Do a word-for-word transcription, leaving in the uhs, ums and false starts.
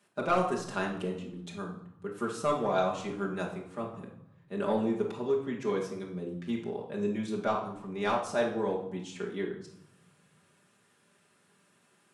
About this time Genji returned, but for some while she heard nothing from him, and only the public rejoicing of many people and the news about him from the outside world reached her ears.